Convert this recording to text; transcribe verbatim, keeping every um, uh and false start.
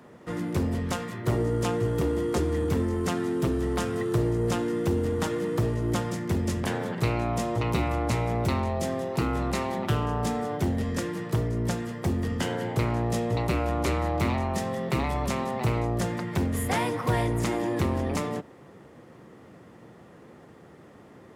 San Quentin.